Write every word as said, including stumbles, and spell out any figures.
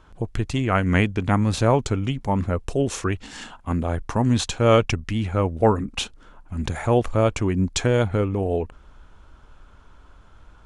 For pity I made the damosel to leap on her palfrey, and I promised her to be her warrant, and to help her to inter her lord.